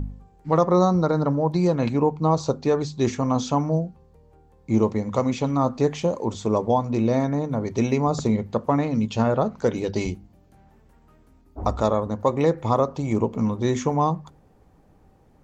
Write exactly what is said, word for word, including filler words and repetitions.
વડાપ્રધાન નરેન્દ્ર મોદી અને યુરોપના સત્યાવીસ દેશોના સમૂહ યુરોપિયન કમિશનના અધ્યક્ષ ઉર્સુલા વોન દી લેયને નવી દિલ્હીમાં સંયુક્તપણે એની જાહેરાત કરી હતી. આ કરારને પગલે ભારતથી યુરોપિયન દેશોમાં